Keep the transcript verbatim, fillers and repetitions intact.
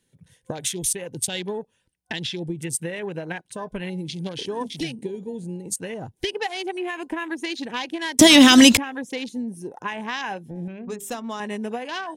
Like she'll sit at the table and she'll be just there with her laptop and anything she's not sure, she just Googles and it's there. Think about anytime you have a conversation. I cannot tell you how many conversations I have mm-hmm. with someone and they're like, oh,